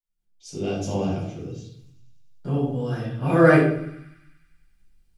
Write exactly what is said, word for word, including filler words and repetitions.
So that's all I have for this. Oh boy. All right.